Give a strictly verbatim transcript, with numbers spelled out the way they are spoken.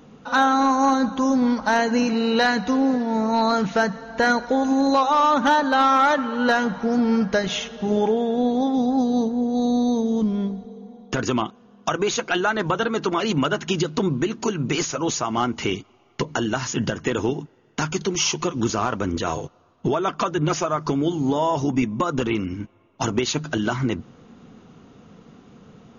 أنتم أذلة فاتقوا الله لعلكم تشكرون। तर्जुमा, और बेशक अल्लाह ने बदर में तुम्हारी मदद की जब तुम बिल्कुल बेसरो सामान थे, तो अल्लाह से डरते रहो ताकि तुम शुक्र गुजार बन जाओ। वलक़द नसरकुमुल्लाहु बिबदरिन, और बेशक अल्लाह ने